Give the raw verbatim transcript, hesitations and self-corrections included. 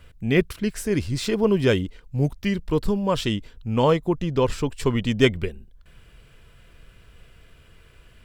নেটফ্লিক্সের হিসেব অনুযায়ী, মুক্তির প্রথম মাসেই নয় কোটি দর্শক ছবিটি দেখবেন।